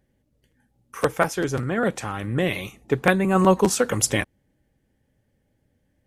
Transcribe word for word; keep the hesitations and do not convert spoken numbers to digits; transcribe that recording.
Professors emeriti may, depending on local circumstances.